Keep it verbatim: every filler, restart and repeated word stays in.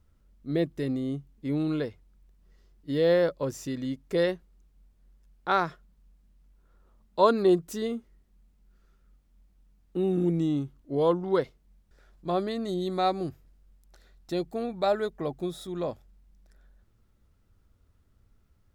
Meteni iwunle ye osilike ah oneti nwuni wolue mamini yimamu cheku balue klo kun sulo